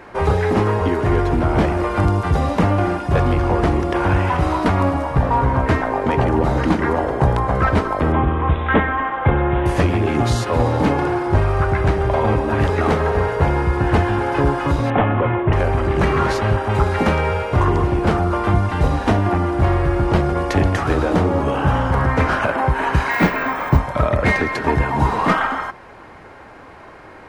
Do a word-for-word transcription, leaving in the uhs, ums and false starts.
You're here tonight. Let me hold you tight. Make you want to roll. Feel your soul all night long. I'm gonna turn on loose, groove you to Twitter-oo. uh, to Twitter-oo.